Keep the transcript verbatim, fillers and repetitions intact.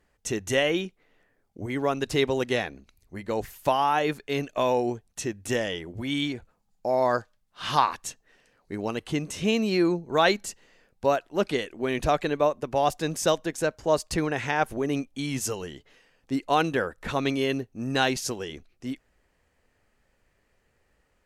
Today, we run the table again. We go five and oh today. We are hot. We want to continue, right? But look at, when you're talking about the Boston Celtics at plus two and a half, winning easily. The under coming in nicely. The